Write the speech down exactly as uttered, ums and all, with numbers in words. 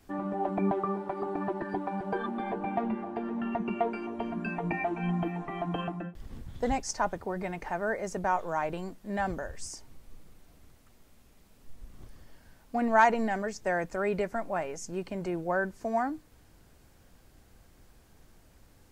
The next topic we're going to cover is about writing numbers. When writing numbers, there are three different ways. You can do word form,